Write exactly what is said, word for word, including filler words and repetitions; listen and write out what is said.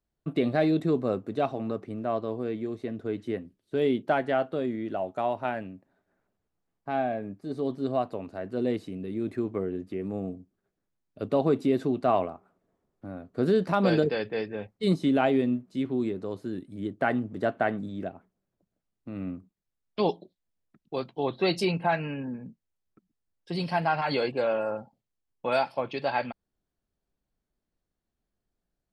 点开 YouTube 比较红的频道都会优先推荐，所以大家对于老高和和自说自话总裁这类型的 YouTuber 的节目，呃，都会接触到啦。嗯，可是他们的对对对信息来源几乎也都是以单比较单一啦。嗯，我我我最近看最近看他，他有一个我我觉得还蛮。